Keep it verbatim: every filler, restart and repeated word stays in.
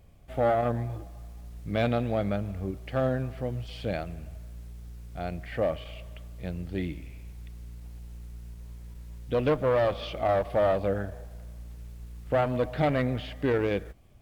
form men and women who turn from sin and trust in Thee. Deliver us, our Father, from the cunning spirit